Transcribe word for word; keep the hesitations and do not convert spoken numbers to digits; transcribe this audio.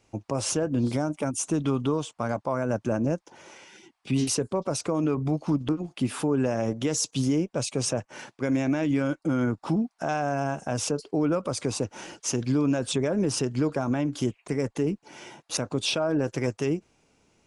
On possède une grande quantité d'eau douce par rapport à la planète. Puis, c'est pas parce qu'on a beaucoup d'eau qu'il faut la gaspiller, parce que ça, premièrement, il y a un, un coût à, à cette eau-là, parce que c'est, c'est de l'eau naturelle, mais c'est de l'eau quand même qui est traitée. Ça coûte cher la traiter.